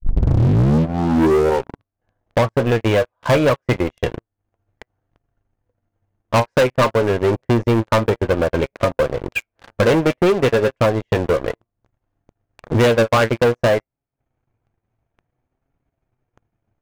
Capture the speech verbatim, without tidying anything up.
possibility of high oxidation, oxide component is increasing compared to the metallic component, but in between there is a transition domain where the particle size